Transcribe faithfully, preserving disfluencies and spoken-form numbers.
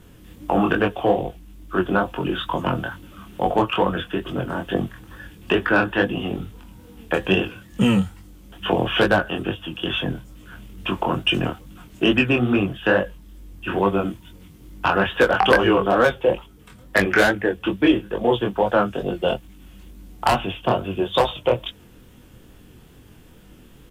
Um, they call regional police commander or got thrown a statement. I think they granted him a bail mm. for further investigation to continue. It didn't mean that he wasn't arrested at all. He was arrested and granted to bail. The most important thing is that as it stands, he's a suspect.